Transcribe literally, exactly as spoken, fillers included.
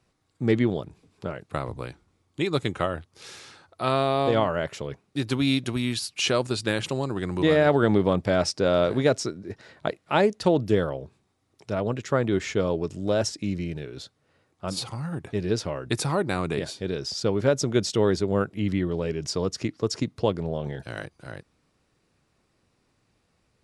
Maybe one. All right. Probably. Neat looking car. Um, they are, actually. Do we do we shelve this national one, or are we going to move yeah, on? Yeah, we're going to move on past. Uh, okay. We got. I, I told Daryl that I wanted to try and do a show with less E V news. I'm, it's hard. It is hard. It's hard nowadays. Yeah, it is. So we've had some good stories that weren't E V related. So let's keep let's keep plugging along here. All right. All right.